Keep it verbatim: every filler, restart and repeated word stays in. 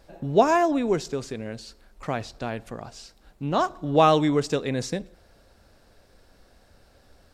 While we were still sinners, Christ died for us. Not while we were still innocent,